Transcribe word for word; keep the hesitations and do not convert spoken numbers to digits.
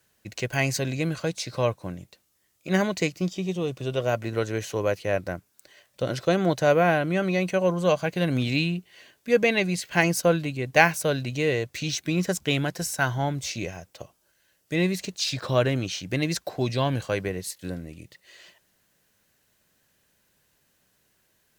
که پنج سال دیگه میخواید چیکار کنید. این همون تکنیکیه که تو اپیزود قبلی راجبش صحبت کردم. دانشگاه معتبر میان میگن که آقا روز آخر که داری میری بیا بنویس پنج سال دیگه، ده سال دیگه پیش بینیت از قیمت سهام چیه، حتی بنویس که چی کاره میشی، بنویس کجا میخوای برسی تو زندگیت.